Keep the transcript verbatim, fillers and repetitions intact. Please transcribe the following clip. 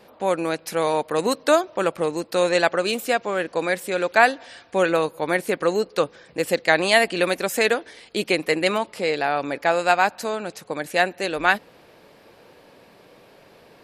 por nuestros productos, por los productos de la provincia, por el comercio local, por los comercios y productos de cercanía, de kilómetro cero, y que entendemos que los mercados de abasto, nuestros comerciantes, lo más